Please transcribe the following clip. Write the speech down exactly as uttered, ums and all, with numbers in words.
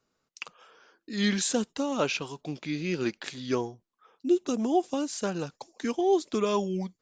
Il s'attache à reconquérir les clients, notamment face à la concurrence de la route.